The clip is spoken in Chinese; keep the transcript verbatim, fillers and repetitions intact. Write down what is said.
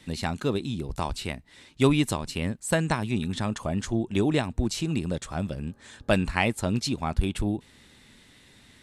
那向各位益友道歉。由于早前三大运营商传出流量不清零的传闻，本台曾计划推出